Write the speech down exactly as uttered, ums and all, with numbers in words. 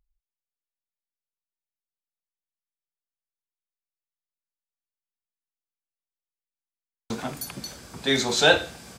Diesel set.